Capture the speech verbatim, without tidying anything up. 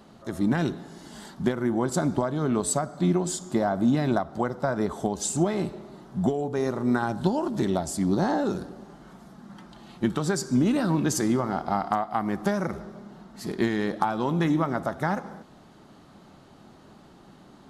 final. Derribó el santuario de los sátiros que había en la puerta de Josué, gobernador de la ciudad. Entonces, mire a dónde se iban a, a, a meter, eh, a dónde iban a atacar.